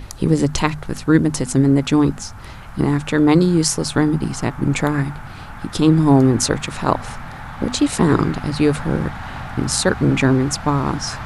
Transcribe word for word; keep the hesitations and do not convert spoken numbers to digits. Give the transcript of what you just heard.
He was attacked with rheumatism in the joints, and after many useless remedies had been tried, he came home in search of health, which he found, as you have heard, in certain German spas.